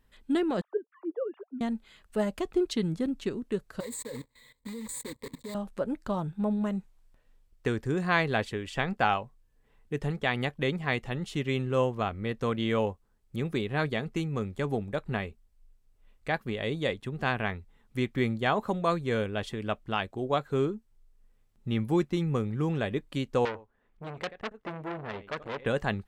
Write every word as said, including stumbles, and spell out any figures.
nơi mọi thứ thay đổi rất nhanh và các tiến trình dân chủ được khởi sự, nhưng sự tự do vẫn còn mong manh. Từ thứ hai là sự sáng tạo. Đức Thánh Cha nhắc đến hai thánh Cyrilo và Metodio, những vị rao giảng tin mừng cho vùng đất này. Các vị ấy dạy chúng ta rằng việc truyền giáo không bao giờ là sự lặp lại của quá khứ. Niềm vui tin mừng luôn là Đức Kitô, nhưng cách thức tin vui này có thể trở thành